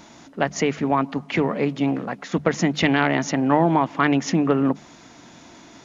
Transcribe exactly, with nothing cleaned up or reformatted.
let's say if you want to cure aging, like super centenarians and normal, finding single